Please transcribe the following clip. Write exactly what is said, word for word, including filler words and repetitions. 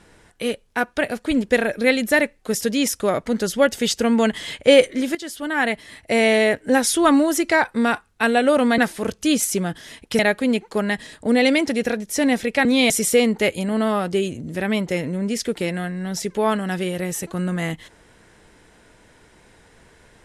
E appre- quindi per realizzare questo disco, appunto Swordfish Trombone, e gli fece suonare eh, la sua musica, ma alla loro maniera fortissima, che era quindi con un elemento di tradizione africana. Si sente in uno dei, veramente, in un disco che non, non si può non avere, secondo me.